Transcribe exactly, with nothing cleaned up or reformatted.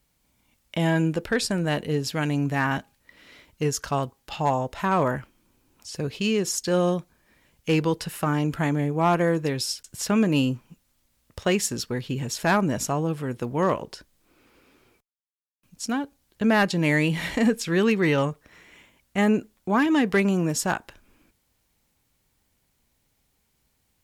And the person that is running that is called Paul Power. So he is still able to find primary water. There's so many places where he has found this all over the world. It's not imaginary. It's really real. And why am I bringing this up?